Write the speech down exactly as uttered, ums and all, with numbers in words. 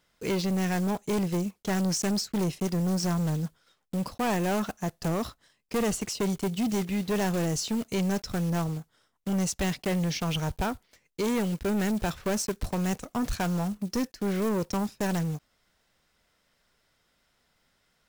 est généralement élevé car nous sommes sous l'effet de nos hormones. On croit alors, à tort, que la sexualité du début de la relation est notre norme. On espère qu'elle ne changera pas et on peut même parfois se promettre entre amants de toujours autant faire l'amour.